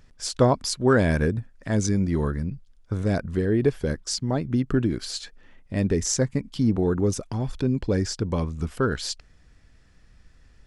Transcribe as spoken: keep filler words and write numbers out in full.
Stops were added, as in the organ, that varied effects might be produced, and a second keyboard was often placed above the first.